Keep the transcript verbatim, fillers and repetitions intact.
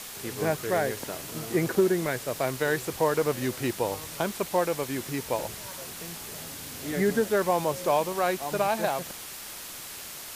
People, That's including right. yourself. Including myself. I'm very supportive of you people. I'm supportive of you people. Thank you. You deserve almost all the rights almost that I have.